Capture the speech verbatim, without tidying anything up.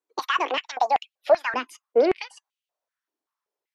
Està adornat amb vellut, fulls daurats, nimfes